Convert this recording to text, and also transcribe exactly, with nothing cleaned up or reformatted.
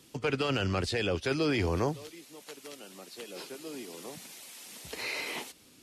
No perdonan, Marcela, usted lo dijo, ¿no? Los no perdonan, Marcela, usted lo dijo, ¿no?